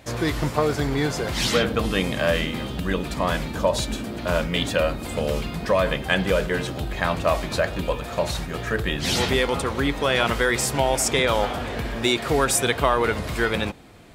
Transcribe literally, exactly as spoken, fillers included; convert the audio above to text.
Be composing music. We're building a real-time cost uh, meter for driving, and the idea is it will count up exactly what the cost of your trip is. We'll be able to replay on a very small scale the course that a car would have driven in.